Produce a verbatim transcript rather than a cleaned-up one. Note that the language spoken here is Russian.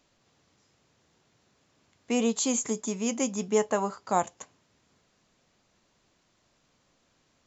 перечислите виды дебетовых карт